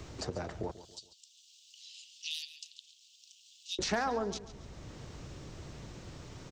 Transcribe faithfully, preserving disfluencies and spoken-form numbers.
to that work. Challenge